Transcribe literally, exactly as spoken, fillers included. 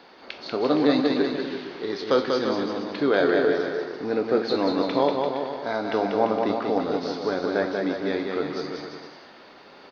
So what I'm going to do is focusing on two areas. I'm going to focus on the top and on one of the corners where the legs meet the aprons.